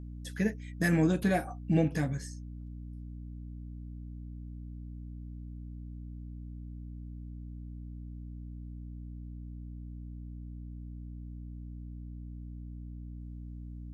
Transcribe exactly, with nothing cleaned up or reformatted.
وكده. لا الموضوع طلع ممتع بس.